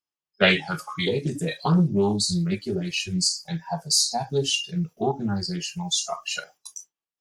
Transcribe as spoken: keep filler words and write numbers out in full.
They have created their own rules and regulations and have established an organizational structure.